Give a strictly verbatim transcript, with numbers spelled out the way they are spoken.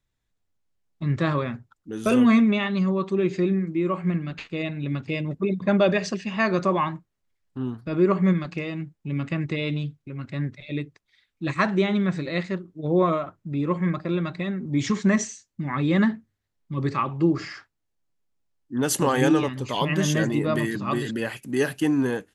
انتهوا يعني. بالظبط. فالمهم يعني هو طول الفيلم بيروح من مكان لمكان، وكل مكان بقى بيحصل فيه حاجة طبعا. مم. فبيروح من مكان لمكان تاني لمكان تالت، لحد يعني ما في الآخر وهو بيروح من مكان لمكان بيشوف ناس معينة ما بيتعضوش. ناس طب معينة ليه ما يعني؟ اشمعنى بتتعضش الناس دي يعني بقى ما بي بي بتتعضش؟ بيحكي, بيحكي ان